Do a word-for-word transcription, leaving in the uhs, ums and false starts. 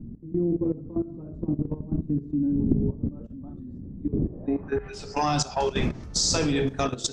if you've got a bunch like Sons of Art bunches, you know, or merchant bunches, the, the, the suppliers are holding so many different colours.